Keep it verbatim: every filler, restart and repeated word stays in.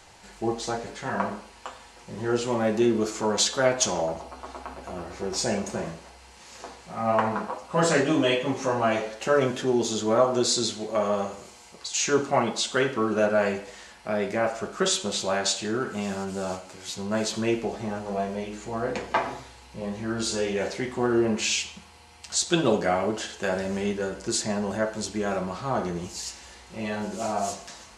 works like a charm. And here's one I did with for a scratch-all uh, for the same thing. Um, of course, I do make them for my turning tools as well. This is a SurePoint scraper that I I got for Christmas last year, and uh, there's a nice maple handle I made for it. And here's a, a three-quarter inch spindle gouge that I made. Uh, this handle happens to be out of mahogany. And uh,